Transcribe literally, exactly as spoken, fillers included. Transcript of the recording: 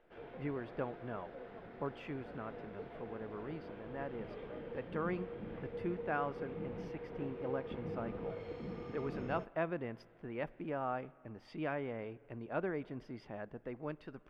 viewers don't know, or choose not to know for whatever reason, and that is that during the two thousand sixteen election cycle, there was enough evidence to the F B I and the C I A and the other agencies had that they went to the